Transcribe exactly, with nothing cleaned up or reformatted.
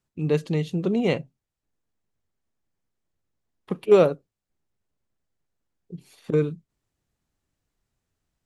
Destination तो नहीं है? पक्की बात? फिर